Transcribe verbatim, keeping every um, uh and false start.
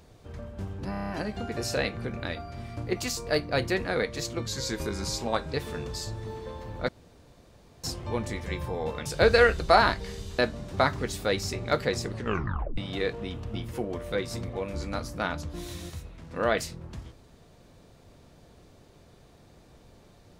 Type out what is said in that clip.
Nah, they could be the same, couldn't they? It just, I, I don't know, it just looks as if there's a slight difference. Okay. One, two, three, four, and so, oh, they're at the back. They're backwards facing. Okay, so we can the uh, the the forward facing ones, and that's that. Right.